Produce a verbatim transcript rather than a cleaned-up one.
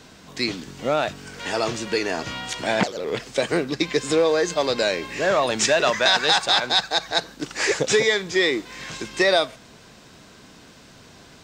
in. Right. How long's it been out? Uh, Apparently, because they're always holidaying. They're all in bed, I'll bet, this time. T M G, Ted up.